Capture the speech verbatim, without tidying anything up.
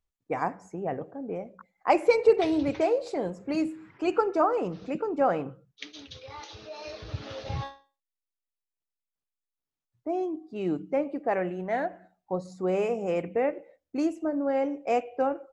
Ya, sí, ya los cambié. I sent you the invitations. Please click on join. Click on join. Thank you. Thank you, Carolina, Josué, Herbert. Please, Manuel, Héctor,